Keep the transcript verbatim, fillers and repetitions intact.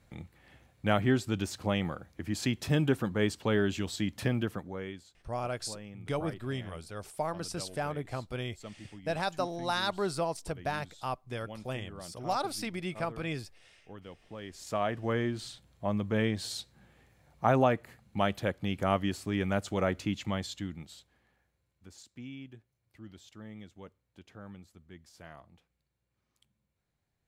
Now here's the disclaimer. If you see ten different bass players, you'll see ten different ways. Products, go with Green Rose. They're a pharmacist-founded company that have the lab results to back up their claims. A lot of C B D companies... Or they'll play sideways on the bass. I like my technique, obviously, and that's what I teach my students. The speed through the string is what determines the big sound.